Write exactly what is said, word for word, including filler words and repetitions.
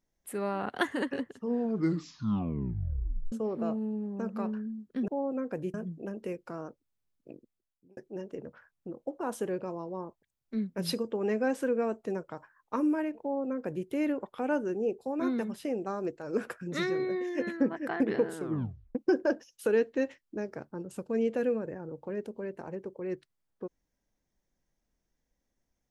ツアー。そうですよ。そうだ。なんか、こう、なんか、なんていうか、なんていうの、オファーする側は、仕事をお願いする側って、なんか、あんまりこう、なんかディテール分からずに、こうなってほしいんだ、みたいな感じじゃない。わかる。それって、なんか、あの、そこに至るまで、あの、これとこれと、あれとこれと、